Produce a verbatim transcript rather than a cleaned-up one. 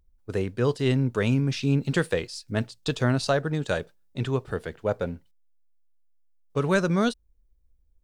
with a built-in brain-machine interface meant to turn a cyber new type into a perfect weapon. But where the merc